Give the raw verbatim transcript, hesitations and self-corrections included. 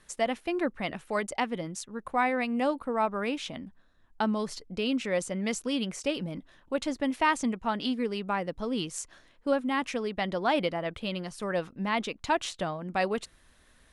that a fingerprint affords evidence requiring no corroboration, a most dangerous and misleading statement which has been fastened upon eagerly by the police, who have naturally been delighted at obtaining a sort of magic touchstone by which